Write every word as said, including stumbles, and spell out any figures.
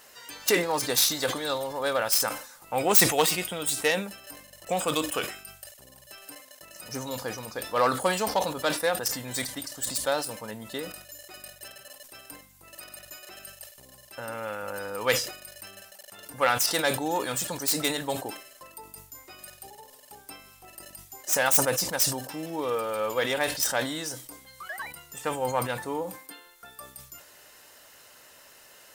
Quelle immense gâchis, dire combien d'endroits. Ouais, voilà, c'est ça. En gros, c'est pour recycler tous nos systèmes contre d'autres trucs. Je vais vous montrer, je vais vous montrer. Bon, alors, le premier jour, je crois qu'on peut pas le faire parce qu'il nous explique tout ce qui se passe, donc on est niqué. Euh. Ouais. Voilà, un ticket Mago, et ensuite on peut essayer de gagner le banco. Ça a l'air sympathique, merci beaucoup. Euh, ouais, les rêves qui se réalisent. J'espère vous revoir bientôt.